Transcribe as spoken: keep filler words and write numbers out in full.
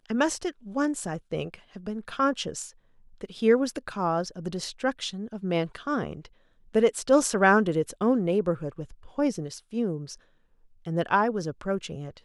I must at once, I think, have been conscious that here was the cause of the destruction of mankind, that it still surrounded its own neighborhood with poisonous fumes, and that I was approaching it.